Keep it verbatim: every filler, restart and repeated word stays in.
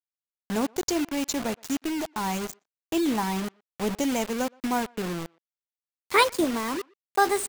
Note the temperature by keeping the eyes in line with the level of mercury. Thank you, ma'am, for this